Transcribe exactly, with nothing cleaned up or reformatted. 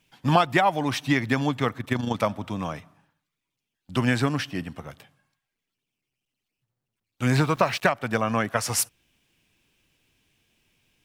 Numai diavolul știe de multe ori cât de mult am putut noi. Dumnezeu nu știe, din păcate. Dumnezeu tot așteaptă de la noi ca să